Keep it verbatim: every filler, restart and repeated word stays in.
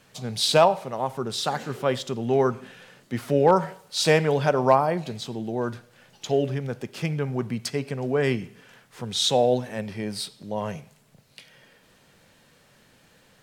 himself and offered a sacrifice to the Lord before Samuel had arrived, and so the Lord told him that the kingdom would be taken away from Saul and his line.